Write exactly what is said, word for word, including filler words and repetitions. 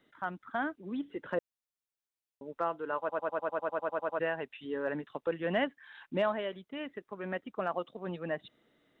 tram-train, oui, c'est très... On vous parle de la Roissy et puis euh, la métropole lyonnaise, mais en réalité, cette problématique, on la retrouve au niveau national.